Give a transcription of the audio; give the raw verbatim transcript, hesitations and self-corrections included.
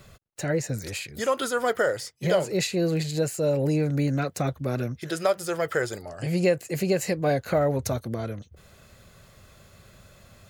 Tyrese has issues. You don't deserve my prayers. You he don't. has issues. We should just uh, leave him be and not talk about him. He does not deserve my prayers anymore. If he gets if he gets hit by a car, we'll talk about him.